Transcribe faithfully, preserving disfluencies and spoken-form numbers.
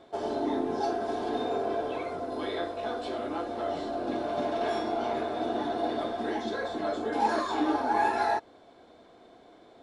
We have captured an outpost. The princess has been rescued.